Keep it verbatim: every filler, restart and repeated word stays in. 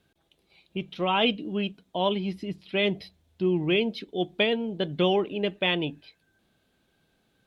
He tried with all his strength to wrench open the door in a panic.